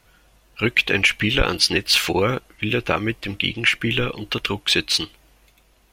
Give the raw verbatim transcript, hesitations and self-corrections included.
Rückt ein Spieler ans Netz vor, will er damit den Gegenspieler unter Druck setzen.